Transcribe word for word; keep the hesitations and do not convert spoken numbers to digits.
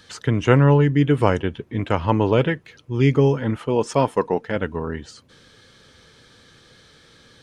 Texts can generally be divided into homiletic, legal, and philosophical categories.